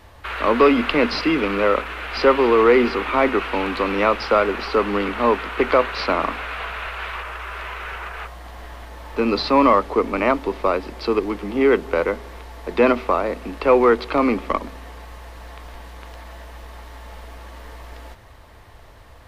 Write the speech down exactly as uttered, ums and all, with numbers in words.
Although you can't see them, there are several arrays of hydrophones on the outside of the submarine hull to pick up sound. Then the sonar equipment amplifies it so that we can hear it better, identify it, and tell where it's coming from.